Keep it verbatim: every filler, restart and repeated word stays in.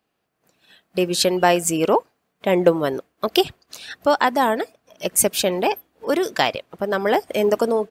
Division by zero രണ്ടും വന്നു. Okay, അപ്പോൾ അതാണ് എക്സെപ്ഷൻ്റെ ഒരു കാര്യം. അപ്പോൾ നമ്മൾ എന്തൊക്കെ നോക്കി